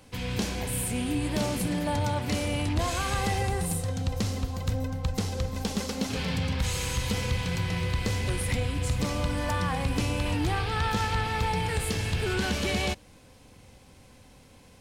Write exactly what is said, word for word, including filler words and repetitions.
I see those loving eyes, those hateful lying eyes looking.